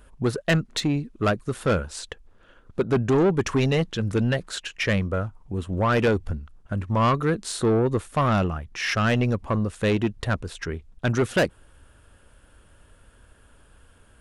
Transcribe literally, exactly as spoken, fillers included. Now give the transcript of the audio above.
was empty like the first, but the door between it and the next chamber was wide open, and Margaret saw the firelight shining upon the faded tapestry and reflect